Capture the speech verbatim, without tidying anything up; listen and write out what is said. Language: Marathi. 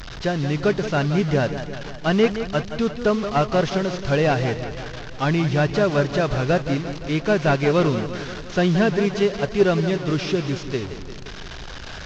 च्या निकट सान्निध्यात अनेक अत्युत्तम आकर्षण स्थळे आहेत आणि ह्याच्या वरच्या भागातील एका जागेवरून सह्याद्रीचे अतिरम्य दृश्य दिसते.